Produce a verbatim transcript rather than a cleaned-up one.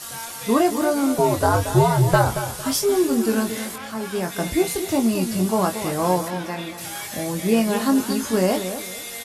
노래 부르는 거 나 좋아한다 하시는 분들은 아, 이게 약간 필수템이 된 것 같아요. 굉장히 어, 유행을 한 이후에